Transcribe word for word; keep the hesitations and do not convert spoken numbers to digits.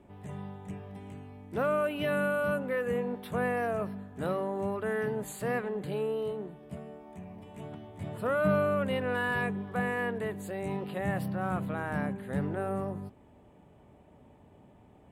No younger than twelve, no older than seventeen, thrown in like bandits and cast off like criminals.